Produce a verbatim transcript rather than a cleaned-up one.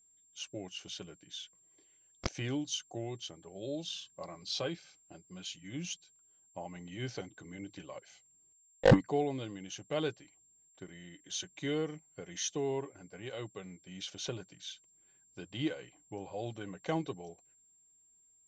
sports facilities. Fields, courts and halls are unsafe and misused, harming youth and community life. We call on the municipality to secure, restore and reopen these facilities. The D A will hold them accountable